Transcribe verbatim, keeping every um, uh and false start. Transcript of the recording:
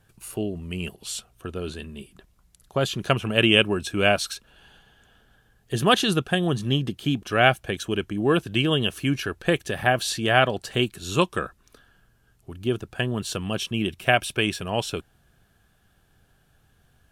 full meals for those in need. Question comes from Eddie Edwards, who asks, as much as the Penguins need to keep draft picks, would it be worth dealing a future pick to have Seattle take Zucker? Would give the Penguins some much-needed cap space and also